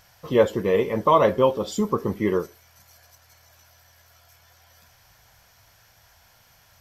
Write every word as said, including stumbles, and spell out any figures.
yesterday and thought I built a supercomputer.